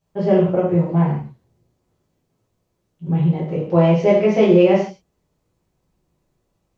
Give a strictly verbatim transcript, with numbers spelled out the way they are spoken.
o sea, los propios humanos. Imagínate, puede ser que se llegue a...